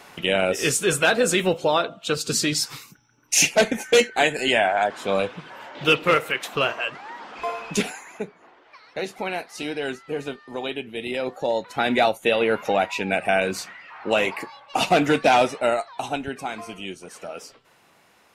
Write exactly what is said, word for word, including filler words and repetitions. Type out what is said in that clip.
I guess. Is is that his evil plot? Just to see? Some... I think. I yeah, actually. The perfect plan. Can I just point out too? There's there's a related video called Time Gal Failure Collection that has like a hundred thousand or a hundred times the views this does.